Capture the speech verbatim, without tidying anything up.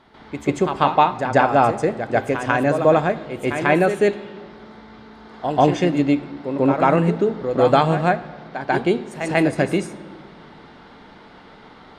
কিছু ফাঁপা জায়গা আছে যাকে সাইনাস বলা হয়। এই সাইনাসের অংশে যদি কোনো কারণ হেতু প্রদাহ হয় তাকেই সাইনাসাইটিস